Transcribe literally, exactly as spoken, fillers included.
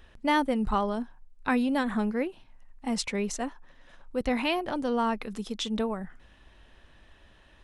"Now then, Paula, are you not hungry?" asked Teresa, with her hand on the lock of the kitchen door.